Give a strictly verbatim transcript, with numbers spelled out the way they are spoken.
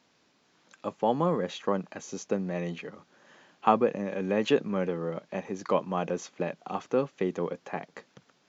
a former restaurant assistant manager harboured an alleged murderer at his godmother's flat after fatal attack